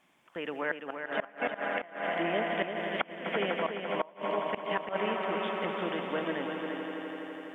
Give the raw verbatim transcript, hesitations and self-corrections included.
Complete aware. The incident involved multiple fatalities, which included women and women.